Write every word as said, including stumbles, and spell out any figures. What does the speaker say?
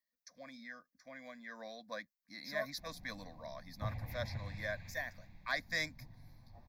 twenty year, twenty-one year old, like, yeah, sure. he's supposed to be a little raw. He's not a professional yet. Exactly. I think